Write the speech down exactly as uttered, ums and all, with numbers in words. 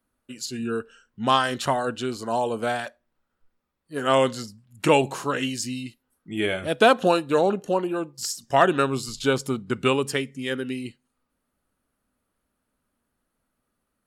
So your mind charges and all of that, you know, just go crazy. Yeah. At that point, the only point of your party members is just to debilitate the enemy.